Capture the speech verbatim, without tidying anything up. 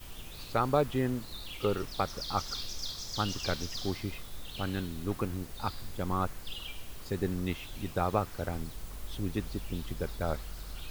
سامبھاجیَن کٔر پتہٕ اکھ بنٛد کرنٕچ کوٗشش، پننٮ۪ن لوٗکن ہٕنٛز اکھ جماعت سِدھٮ۪ن نِش یہِ داواہ کران سوٗزِتھ زِ تِم چھِ غدار۔